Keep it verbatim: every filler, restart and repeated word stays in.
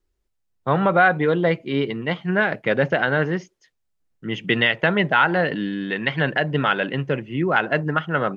هم بقى بيقول لك ايه، ان احنا كداتا اناليست مش بنعتمد على ال... ان احنا نقدم على الانترفيو على قد ما احنا ما